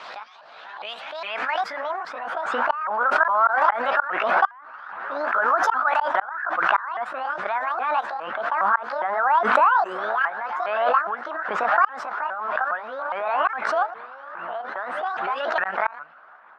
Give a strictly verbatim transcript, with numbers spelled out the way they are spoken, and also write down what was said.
Este mes necesita un grupo grande completo y con muchas horas de trabajo porque ahora se da la mañana que, que estamos aquí dando vueltas y a la noche de las últimas que se fueron, se fueron como les digo, de la noche. Entonces, no hay que entrar.